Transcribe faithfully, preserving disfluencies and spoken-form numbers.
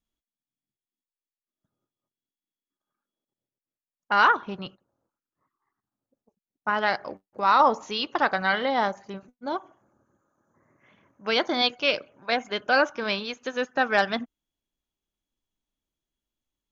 Ah, genial. Para, wow, sí, para ganarle a Slim, ¿no? Voy a tener que, ves, de todas las que me dijiste, esta realmente